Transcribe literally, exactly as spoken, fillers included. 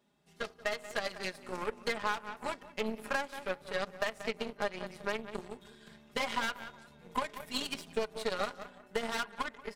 So best size is good. They have good infrastructure, best seating arrangement too. They have good fee structure. They have good